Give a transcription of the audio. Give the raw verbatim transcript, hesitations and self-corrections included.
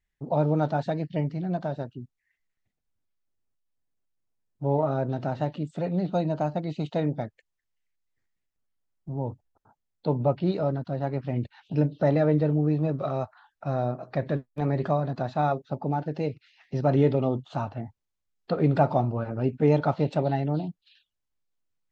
और वो नताशा की फ्रेंड थी ना, नताशा की, वो अ, नताशा की फ्रेंड नहीं, सॉरी, नताशा की सिस्टर इनफैक्ट, वो। तो बकी और नताशा के फ्रेंड, मतलब पहले अवेंजर मूवीज में कैप्टन अमेरिका और नताशा सबको मारते थे, इस बार ये दोनों साथ हैं। तो इनका कॉम्बो है भाई, पेयर काफी अच्छा बना है इन्होंने।